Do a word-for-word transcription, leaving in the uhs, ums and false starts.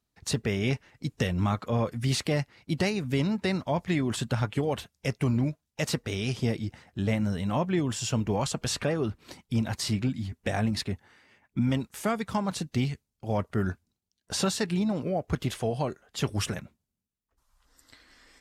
tilbage i Danmark. Og vi skal i dag vende den oplevelse, der har gjort, at du nu er tilbage her i landet. En oplevelse, som du også har beskrevet i en artikel i Berlingske. Men før vi kommer til det, Rodbøl, så sæt lige nogle ord på dit forhold til Rusland.